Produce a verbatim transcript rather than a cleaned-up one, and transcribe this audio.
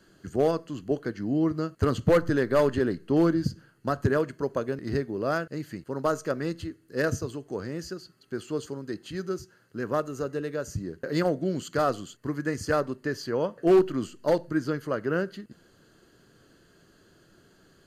de votos, boca de urna, transporte ilegal de eleitores, material de propaganda irregular, enfim. Foram basicamente essas ocorrências, as pessoas foram detidas, levadas à delegacia. Em alguns casos, providenciado o T C O, outros, auto-prisão em flagrante.